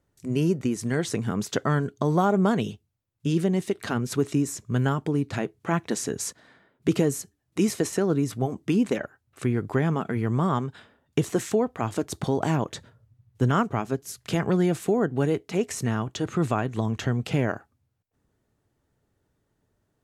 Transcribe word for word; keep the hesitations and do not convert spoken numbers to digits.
need these nursing homes to earn a lot of money, even if it comes with these monopoly-type practices, because these facilities won't be there for your grandma or your mom if the for-profits pull out. The nonprofits can't really afford what it takes now to provide long-term care.